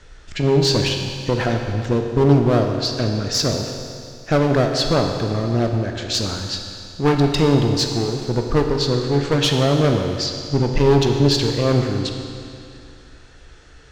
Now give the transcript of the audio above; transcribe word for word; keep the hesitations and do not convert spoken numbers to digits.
Afternoon session, it happened that Benny Wells and myself, having got swamped in our Latin exercise, were detained in school for the purpose of refreshing our memories with a page of Mister Andrews'